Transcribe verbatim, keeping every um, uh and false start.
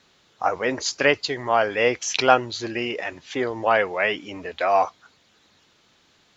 I went stretching my legs clumsily and feel my way in the dark.